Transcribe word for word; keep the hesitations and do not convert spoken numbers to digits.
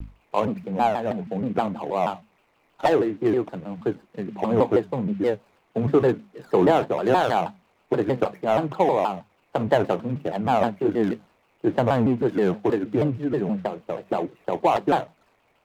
保你平安，让你红运当头啊。还有一些有可能会朋友会送一些红色的手链、脚链啊，或者是小皮扣啊，上面带个小铜钱呐、啊，就是就相当于就是或者是编织那种小小小小挂件。